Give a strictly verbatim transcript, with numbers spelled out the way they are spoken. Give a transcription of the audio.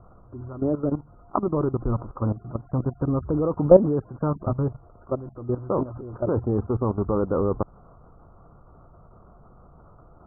tym zamierzeń, a wybory dopiero pod koniec dwa tysiące czternastego roku. Będzie jeszcze czas, aby składać sobie życzenia. Wcześniej jeszcze są wybory do Europy.